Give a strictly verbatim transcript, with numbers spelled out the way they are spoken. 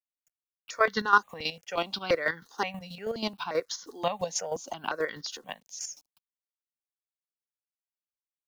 Troy Donockley joined later, playing the Uilleann pipes, low whistles and other instruments.